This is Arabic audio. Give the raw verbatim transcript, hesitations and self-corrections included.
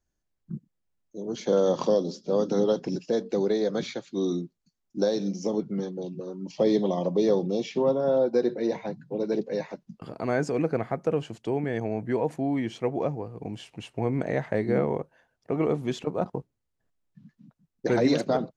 يا باشا خالص، ده ده دلوقتي اللي تلاقي الدورية ماشية في ال... تلاقي الضابط م- م- م- مفيم العربية وماشي، ولا داري بأي حاجة ولا داري بأي حد. انا عايز اقول لك، انا حتى لو شفتهم يعني هم بيقفوا يشربوا قهوة ومش مش مهم اي حاجة، هو الراجل واقف بيشرب قهوة. دي فدي حقيقة مثلا فعلا.